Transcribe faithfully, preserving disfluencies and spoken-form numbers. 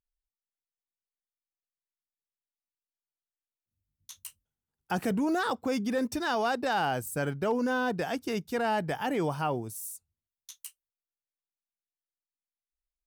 A Kaduna akwai gidan tunawa da Sardauna da ake kira da Arewa House.